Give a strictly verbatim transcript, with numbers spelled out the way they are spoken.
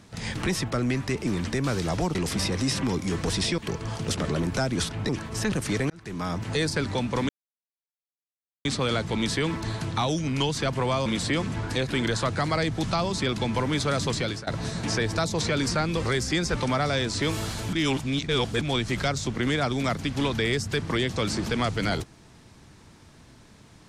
Principalmente en el tema de labor del oficialismo y oposición. Los parlamentarios se refieren al tema. Es el compromiso de la comisión, aún no se ha aprobado comisión, esto ingresó a Cámara de Diputados y el compromiso era socializar. Se está socializando, recién se tomará la decisión de modificar, suprimir algún artículo de este proyecto del sistema penal.